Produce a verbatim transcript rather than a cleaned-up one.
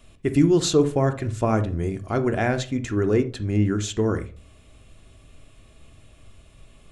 If you will so far confide in me, I would ask you to relate to me your story.